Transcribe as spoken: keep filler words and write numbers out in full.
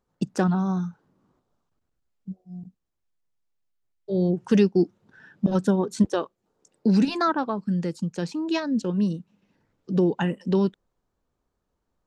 있잖아. 음. 어 그리고 맞아. 진짜 우리나라가 근데 진짜 신기한 점이 너 알 너